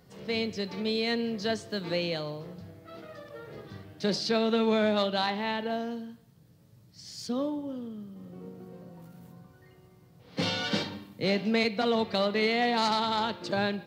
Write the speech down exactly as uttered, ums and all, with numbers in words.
Painted me in just a veil to show the world I had a soul. It made the local D A R turn